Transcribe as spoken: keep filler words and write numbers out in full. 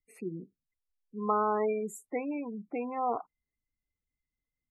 enfim. Mas tem, tem a,